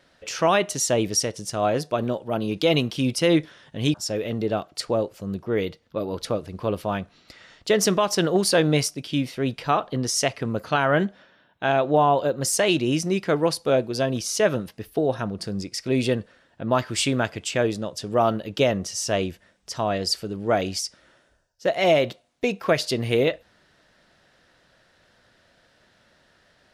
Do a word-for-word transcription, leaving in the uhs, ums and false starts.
Tried to save a set of tyres by not running again in Q two, and he so ended up twelfth on the grid, well, well twelfth in qualifying. Jenson Button also missed the Q three cut in the second McLaren, uh, while at Mercedes, Nico Rosberg was only seventh before Hamilton's exclusion, and Michael Schumacher chose not to run again to save tyres for the race. So Ed, big question here.